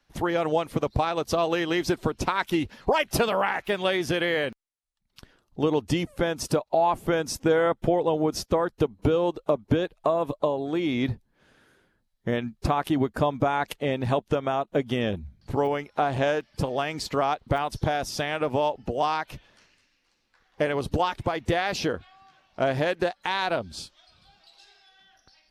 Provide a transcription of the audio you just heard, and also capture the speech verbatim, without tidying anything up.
Three on one for the Pilots. Ali leaves it for Taki. Right to the rack and lays it in. Little defense to offense there. Portland would start to build a bit of a lead. And Taki would come back and help them out again. Throwing ahead to Langstrot. Bounce past Sandoval. Block. And it was blocked by Dasher. Ahead to Adams.